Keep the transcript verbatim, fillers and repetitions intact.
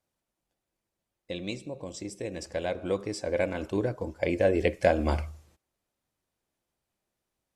El mismo consiste en escalar bloques a gran altura con caída directa al mar.